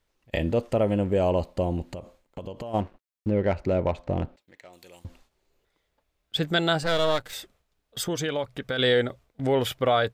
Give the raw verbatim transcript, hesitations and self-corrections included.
En ole tarvinnut vielä aloittaa, mutta katsotaan. Nykähtelee vastaan, että mikä on tilanne. Sitten mennään seuraavaksi susilokkipeliin Wolves Brighton.